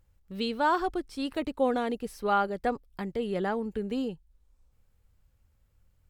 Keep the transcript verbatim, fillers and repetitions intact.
వివాహపు చీకటి కోణానికి స్వాగతం అంటే ఎలా ఉంటుంది?